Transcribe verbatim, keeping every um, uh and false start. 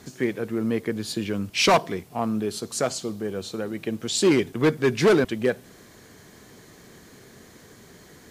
It will make a decision shortly on the successful bidder so that we can proceed with the drilling to get